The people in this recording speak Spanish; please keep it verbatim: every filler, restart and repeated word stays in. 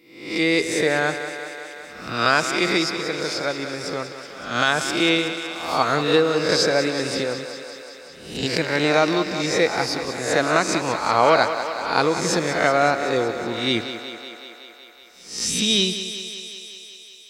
que sea más que Facebook en tercera dimensión, más que Fanville en tercera dimensión, y que en realidad lo utilice a su potencial máximo. Ahora, algo que se me acaba de ocurrir. Si